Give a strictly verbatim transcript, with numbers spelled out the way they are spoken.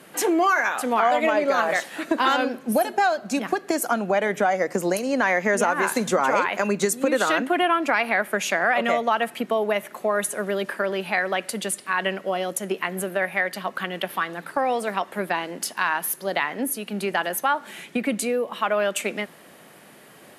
Tomorrow. Tomorrow. They're oh going to be gosh. longer. Um, what about, do you yeah. put this on wet or dry hair? Because Lainey and I, our hair is yeah. obviously dry, dry, and we just put you it on. You should put it on dry hair for sure. Okay. I know a lot of people with coarse or really curly hair like to just add an oil to the ends of their hair to help kind of define the curls or help prevent uh, split ends. You can do that as well. You could do hot oil treatment.